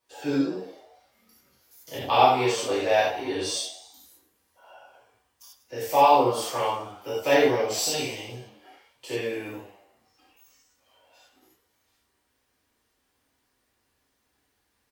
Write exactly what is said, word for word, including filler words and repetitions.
who, and obviously that is, that follows from the Pharaoh sinning to